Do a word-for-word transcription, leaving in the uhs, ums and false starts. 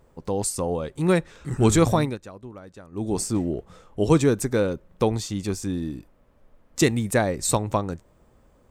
我都收哎、欸，因为我觉得换一个角度来讲，如果是我，我会觉得这个东西就是建立在双方的